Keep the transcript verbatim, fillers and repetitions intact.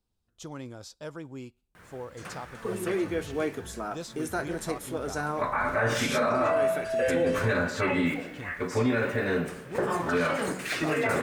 joining us every week for a topic. Well, I thought you go for wake up slap. Is that going to take flutters out? 아가씨가 핸드폰이나 저기 본인한테는 뭐야